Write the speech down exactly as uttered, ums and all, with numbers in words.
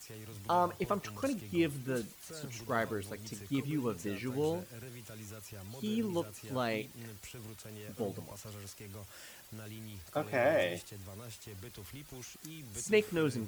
Um, if I'm trying to give the subscribers, like, to give you a visual, he looked like Voldemort. Okay. Snake nose and